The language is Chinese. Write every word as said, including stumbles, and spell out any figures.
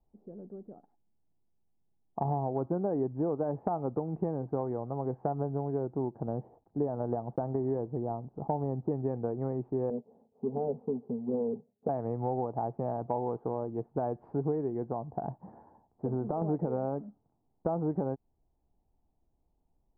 学了多久了？哦，我真的也只有在上个冬天的时候有那么个三分钟热度，可能练了两三个月这个样子，后面渐渐的因为一些其他的事情就再也没摸过它，现在包括说也是在吃灰的一个状态，就是当时可能当时可能